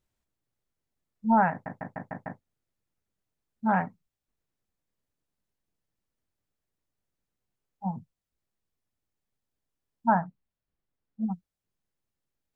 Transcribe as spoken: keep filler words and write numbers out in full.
はい。はい。はい。はい。